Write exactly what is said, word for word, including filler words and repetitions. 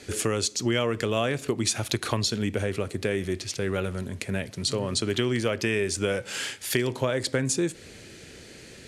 For us, we are a Goliath, but we have to constantly behave like a David to stay relevant and connect and so on. So they do all these ideas that feel quite expensive.